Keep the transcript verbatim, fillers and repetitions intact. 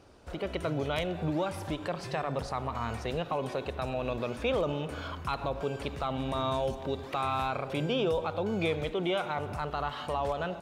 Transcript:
Ketika kita gunain dua speaker secara bersamaan, sehingga kalau misalnya kita mau nonton film ataupun kita mau putar video atau game, itu dia antara lawanan